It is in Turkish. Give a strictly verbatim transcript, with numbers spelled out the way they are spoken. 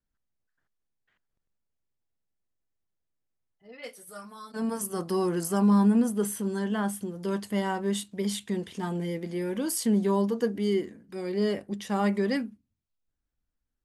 Evet, zamanımız da doğru. Zamanımız da sınırlı aslında. Dört veya beş gün planlayabiliyoruz. Şimdi yolda da bir böyle uçağa göre